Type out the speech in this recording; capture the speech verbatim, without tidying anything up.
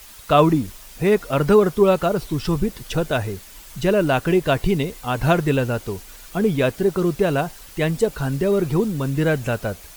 कावडी हे एक अर्धवर्तुळाकार सुशोभित छत आहे, ज्याला लाकडी काठीने आधार दिला जातो आणि यात्रेकरू त्याला त्यांच्या खांद्यावर घेऊन मंदिरात जातात.